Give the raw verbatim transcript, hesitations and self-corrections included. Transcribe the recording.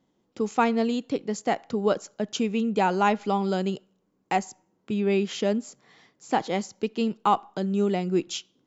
to finally take the step towards achieving their Lifelong Learning aspirations such as picking up a new language